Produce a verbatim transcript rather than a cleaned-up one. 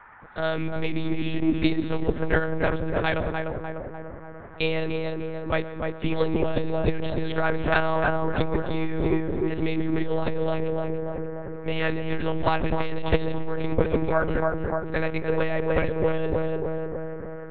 Um, maybe these listener and my my feeling was just driving around with you, just made me realize, man, there's a lot of advantages in working with a partner, and I think the way I put it was